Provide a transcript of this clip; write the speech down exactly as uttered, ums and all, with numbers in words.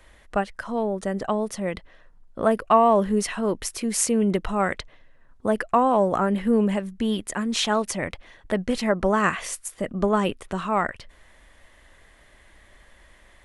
but cold and altered, like all whose hopes too soon depart, like all on whom have beat unsheltered the bitter blasts that blight the heart.